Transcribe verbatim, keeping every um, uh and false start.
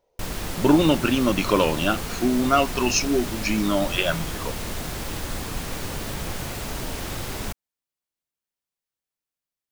Bruno I di Colonia fu un altro suo cugino e amico.